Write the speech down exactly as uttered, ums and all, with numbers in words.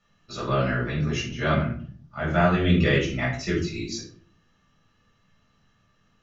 As a learner of English and German, I value engaging activities